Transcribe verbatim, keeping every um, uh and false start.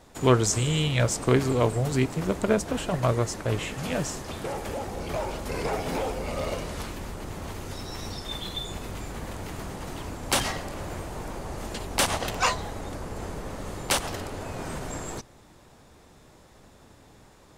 florzinhas, coisas, alguns itens aparecem no chão, mas as caixinhas...